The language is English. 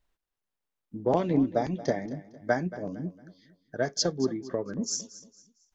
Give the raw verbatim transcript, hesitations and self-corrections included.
Born in Bangtan, Banpong, Ratchaburi Province.